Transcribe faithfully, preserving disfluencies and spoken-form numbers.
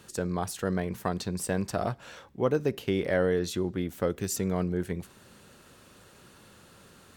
must remain front and center. What are the key areas you'll be focusing on moving forward?